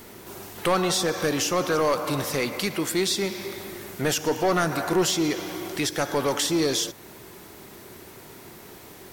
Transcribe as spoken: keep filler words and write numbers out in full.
τόνισε περισσότερο την θεϊκή του φύση με σκοπό να αντικρούσει τις κακοδοξίες